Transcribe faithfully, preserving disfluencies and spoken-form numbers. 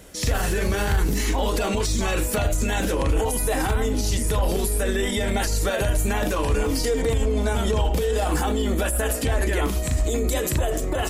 شهر من آدماش معرفت ندارم، واسه همین چیزا حوصله مشورت ندارم. چه بمونم یا برم همین وسط کرگم، اینقدر بدبخت